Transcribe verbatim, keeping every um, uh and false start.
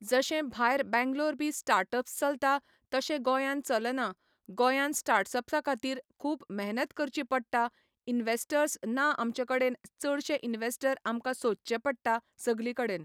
जशें भायर बेंगलोर बी स्टार्टअप्स चलता तशें गोंयान चलना गोंयान स्टार्टअप्सां खातीर खूब मेहनत करची पडटा इनवेस्टर्स ना आमचे कडेन चडशे इनवेस्टर आमकां सोदचे पडटा सगली कडेन